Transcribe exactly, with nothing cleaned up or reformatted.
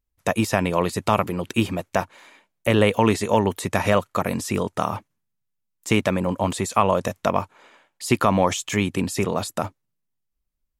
että isäni olisi tarvinnut ihmettä, ellei olisi ollut sitä Helkkarin siltaa. Siitä minun on siis aloitettava, Sycamore Streetin sillasta.